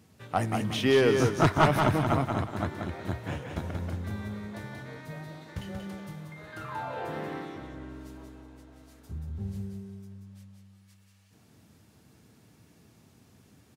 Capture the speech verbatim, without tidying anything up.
I mean, cheers.